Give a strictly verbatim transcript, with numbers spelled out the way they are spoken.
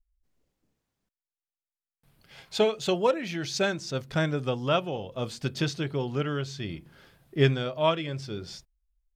So, so what is your sense of kind of the level of statistical literacy in the audiences?